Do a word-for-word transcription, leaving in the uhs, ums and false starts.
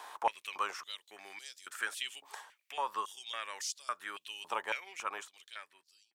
Pode também jogar como médio defensivo. Pode rumar ao Estádio do Dragão, já neste mercado de